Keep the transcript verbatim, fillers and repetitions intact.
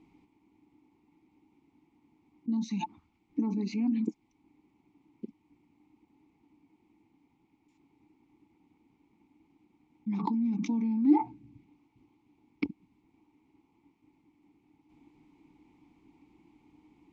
no sé, profesión. ¿La comida por M?